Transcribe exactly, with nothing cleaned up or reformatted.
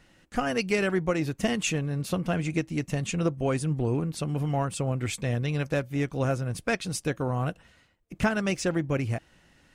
kind of get everybody's attention, and sometimes you get the attention of the boys in blue, and some of them aren't so understanding, and if that vehicle has an inspection sticker on it, it kind of makes everybody happy.